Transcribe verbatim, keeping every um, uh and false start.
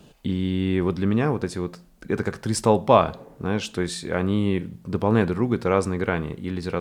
И вот для меня вот эти вот, это как три столпа, знаешь, то есть они дополняют друг друга, это разные грани. И литература,